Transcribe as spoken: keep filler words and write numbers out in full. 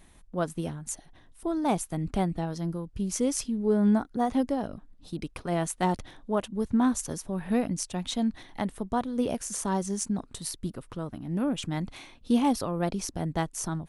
was the answer. For less than ten thousand gold pieces he will not let her go. He declares that, what with masters for her instruction and for bodily exercises, not to speak of clothing and nourishment, he has already spent that sum of